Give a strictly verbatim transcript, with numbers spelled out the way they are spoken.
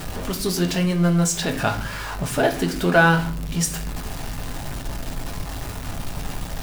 po prostu zwyczajnie na nas czeka. Oferty, która jest